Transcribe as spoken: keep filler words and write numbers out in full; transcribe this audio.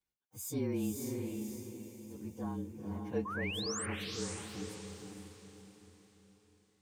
The series that we've done, uh, co-created with